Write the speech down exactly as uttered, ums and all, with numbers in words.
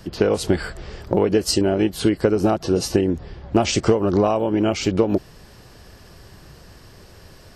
I to je osmeh ovoj djeci na licu i kada znate da ste im našli krov nad glavom i našli dom.